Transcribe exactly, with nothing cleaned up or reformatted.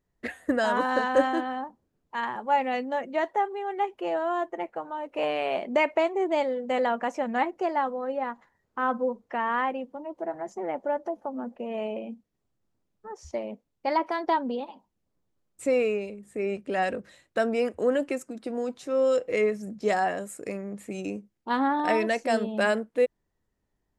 Nada más. Ah, ah, bueno, no, yo también unas que otras, como que depende del, de la ocasión. No es que la voy a, a buscar y poner, pero no sé, de pronto como que, no sé, que la cantan bien. Sí, sí, claro. También uno que escucho mucho es jazz en sí. Hay Ah, una sí. cantante